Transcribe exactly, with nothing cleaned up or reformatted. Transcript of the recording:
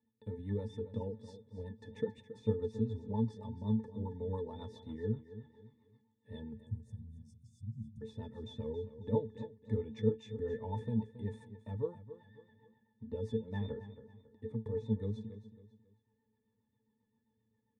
of U S adults went to church services once a month or more last year, and percent or so don't go to church very often, if ever. Does it matter if a person goes to